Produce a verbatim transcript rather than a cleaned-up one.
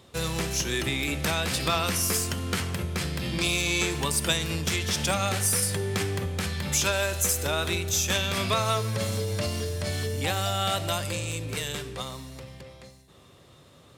Chcę przywitać was, miło spędzić czas, przedstawić się wam, ja na imię mam.